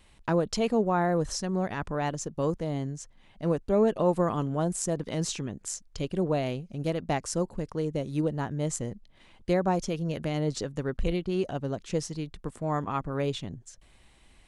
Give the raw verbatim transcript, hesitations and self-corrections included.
I would take a wire with similar apparatus at both ends and would throw it over on one set of instruments, take it away, and get it back so quickly that you would not miss it, thereby taking advantage of the rapidity of electricity to perform operations.